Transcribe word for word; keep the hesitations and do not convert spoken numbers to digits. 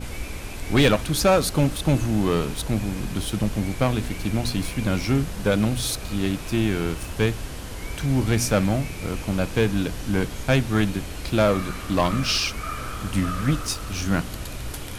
Oui, alors tout ça, ce qu'on, ce qu'on vous, euh, ce qu'on vous, de ce dont on vous parle, effectivement, c'est issu d'un jeu d'annonce qui a été euh, fait tout récemment, euh, qu'on appelle le Hybrid Cloud Launch du huit juin.